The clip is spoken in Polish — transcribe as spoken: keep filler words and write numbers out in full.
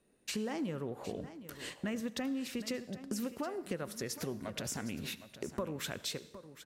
Ślenie ruchu. Najzwyczajniej w świecie zwykłemu kierowcy jest trudno czasami poruszać się.